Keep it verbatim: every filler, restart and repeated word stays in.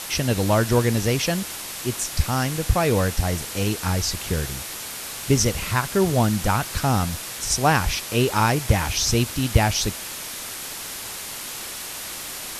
at a large organization, it's time to prioritize A I security. Visit hackerone.com slash AI dash safety dash security.